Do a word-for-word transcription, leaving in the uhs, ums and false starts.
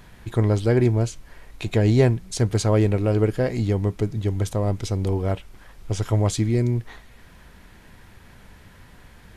y con las lágrimas que caían se empezaba a llenar la alberca y yo me, yo me estaba empezando a ahogar. O sea, como así bien...